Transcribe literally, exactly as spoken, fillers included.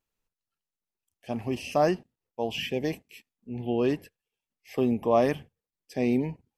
Canhwyllau Bolsiefic yng Nghlwyd, Llwyngwair, Teim